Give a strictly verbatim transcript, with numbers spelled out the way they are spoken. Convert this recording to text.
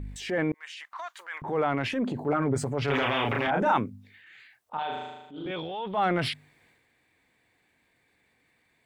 שהן משיקות בין כל האנשים, כי כולנו בסופו של דבר בני אדם. אז לרוב האנשים